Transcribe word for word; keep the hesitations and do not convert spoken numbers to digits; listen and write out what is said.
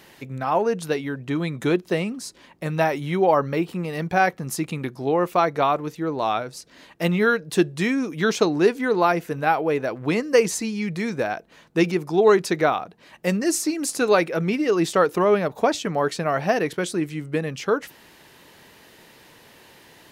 Acknowledge that you're doing good things and that you are making an impact and seeking to glorify God with your lives. And you're to do, you're to live your life in that way that when they see you do that, they give glory to God. And this seems to like immediately start throwing up question marks in our head, especially if you've been in church